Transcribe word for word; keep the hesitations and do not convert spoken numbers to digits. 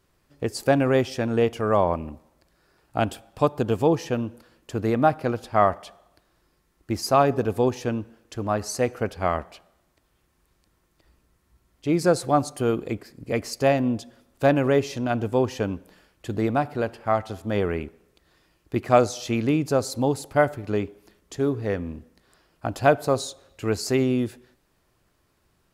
its veneration later on, and put the devotion to the Immaculate Heart beside the devotion to my Sacred Heart. Jesus wants to ex extend veneration and devotion to the Immaculate Heart of Mary, because she leads us most perfectly to Him and helps us to receive